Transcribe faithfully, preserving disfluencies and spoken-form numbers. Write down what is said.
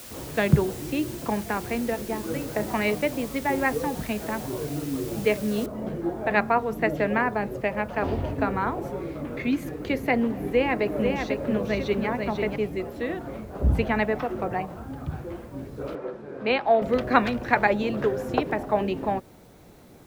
C'est un dossier qu'on est en train de regarder parce qu'on avait fait des évaluations au printemps dernier par rapport au stationnement avant différents travaux qui commencent. Puis, ce que ça nous disait avec, nos, avec nos ingénieurs qui ont fait des études, c'est qu'il n'y en avait pas de problème. Mais on veut quand même travailler le dossier parce qu'on est conscient.